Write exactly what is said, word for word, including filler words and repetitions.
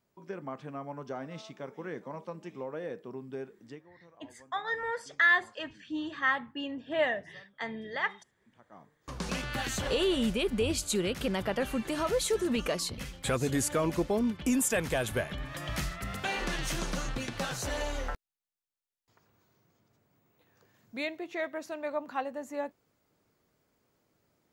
মাঠে নামানো যায়নি স্বীকার করে গণতান্ত্রিক লড়াইয়ে তরুণদের জেগে ওঠার আহ্বান It's almost as if he had been here and left Dhaka এই ঈদে দেশ জুড়ে কেনাকাটার ফুর্তি হবে শুধু বিকাশে সাথে discount coupon instant cashback BNP chairperson Begum Khaleda Zia